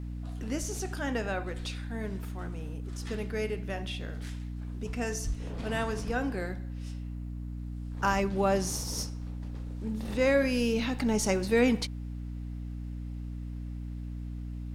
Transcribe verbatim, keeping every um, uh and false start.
This is a kind of a return for me. It's been a great adventure because when I was younger, I was very, how can I say, I was very